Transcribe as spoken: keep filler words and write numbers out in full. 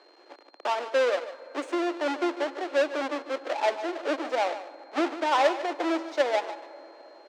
पांडेय, इसलिए कुंती पुत्र हे कुंती पुत्र अर्जुन, उठ जाओ, युद्ध आए तो तुम निश्चय है।